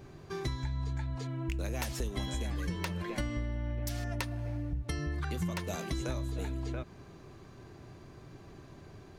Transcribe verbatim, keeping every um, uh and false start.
I gotta tell you one thing, baby. You fucked up yourself, baby.